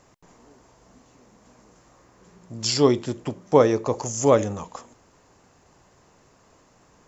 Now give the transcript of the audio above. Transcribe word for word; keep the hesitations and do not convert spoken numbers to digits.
джой ты тупая как валенок